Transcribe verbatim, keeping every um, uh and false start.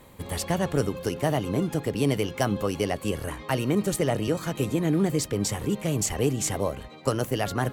Cada producto y cada alimento que viene del campo y de la tierra. Alimentos de La Rioja que llenan una despensa rica en saber y sabor. Conoce las marcas